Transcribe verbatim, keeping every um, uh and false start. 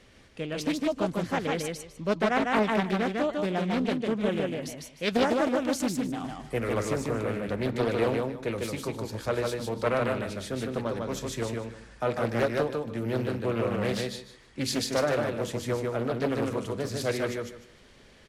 Que los cinco concejales votarán al candidato de la Unión del Pueblo Leonés, Eduardo López Endino. En relación con el Ayuntamiento de León, que los cinco concejales votarán en la sesión de toma de posesión al candidato de Unión del Pueblo Leonés y se estará en la oposición al no tener los votos necesarios